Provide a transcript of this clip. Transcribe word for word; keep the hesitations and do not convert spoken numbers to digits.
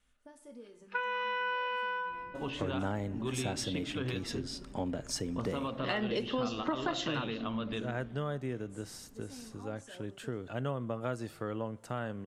For nine assassination cases on that same day. And it was professional. I had no idea that this, this is actually true. I know in Benghazi for a long time,